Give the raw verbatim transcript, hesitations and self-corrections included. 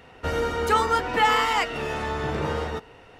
Don't look back!